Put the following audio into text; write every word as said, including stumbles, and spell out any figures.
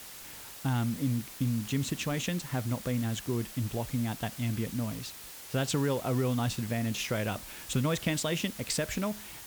um, in, in gym situations have not been as good in blocking out that ambient noise. So that's a real a real nice advantage straight up. So the noise cancellation, exceptional.